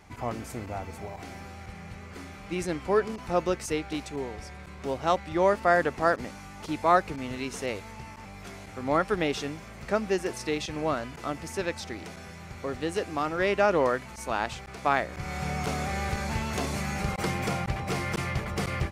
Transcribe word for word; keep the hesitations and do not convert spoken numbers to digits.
cognizant of that as well. These important public safety tools will help your fire department keep our community safe. For more information, come visit Station one on Pacific Street or visit monterey dot org slash fire.